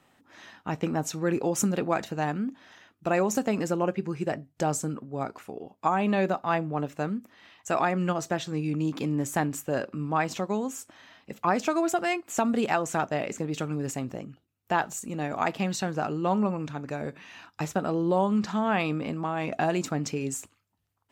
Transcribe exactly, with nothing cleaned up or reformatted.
I think that's really awesome that it worked for them. But I also think there's a lot of people who that doesn't work for. I know that I'm one of them. So I'm not especially unique in the sense that my struggles, if I struggle with something, somebody else out there is going to be struggling with the same thing. That's, you know, I came to terms with that a long, long, long time ago. I spent a long time in my early twenties